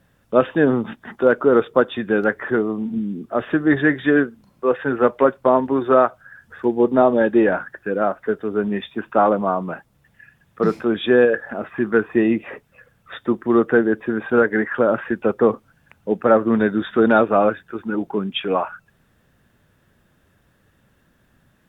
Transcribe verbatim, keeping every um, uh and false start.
Vlastně to je takové rozpačité, tak um, asi bych řekl, že vlastně zaplať pánbu za svobodná média, která v této zemi ještě stále máme. Protože asi bez jejich vstupu do té věci by se tak rychle asi tato opravdu nedůstojná záležitost neukončila.